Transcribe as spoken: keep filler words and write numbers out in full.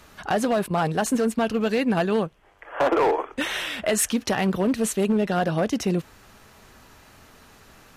Also Wolfmann, lassen Sie uns mal drüber reden. Hallo. Hallo. Es gibt ja einen Grund, weswegen wir gerade heute telefonieren.